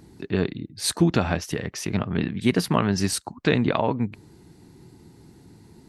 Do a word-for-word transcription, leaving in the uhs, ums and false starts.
äh, Scooter heißt die Ex, ja genau. Jedes Mal, wenn sie Scooter in die Augen